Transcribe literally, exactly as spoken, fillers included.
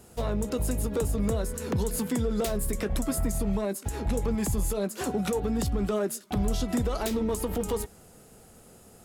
Und das Singen wär so nice. Rollst so viele Lines, Dicker, du bist nicht so meins. Glaube nicht so seins und glaube nicht mein Reiz. Du nuschst dir da ein und machst davon was.